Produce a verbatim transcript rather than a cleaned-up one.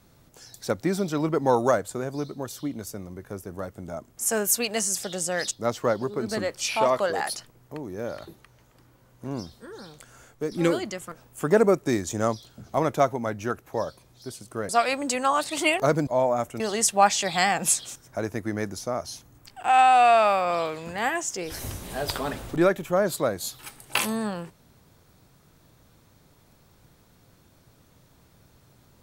Except these ones are a little bit more ripe, so they have a little bit more sweetness in them because they've ripened up. So the sweetness is for dessert. That's right. We're putting some chocolate. chocolate. Oh, yeah. Mm. Mm. But, you know, really different. Forget about these, you know. I want to talk about my jerked pork. This is great. Is that what you've been doing all afternoon? I've been all afternoon. You at least washed your hands. How do you think we made the sauce? Oh, nasty. That's funny. Would you like to try a slice? Mmm.